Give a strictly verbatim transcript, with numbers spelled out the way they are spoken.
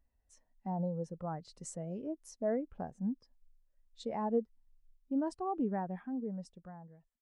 Annie was obliged to say. "It's very pleasant." She added, "You must all be rather hungry, Mister Brandreth.